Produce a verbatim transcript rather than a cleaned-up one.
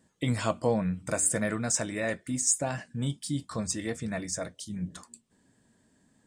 En Japón, tras tener una salida de pista, Nikki consigue finalizar quinto.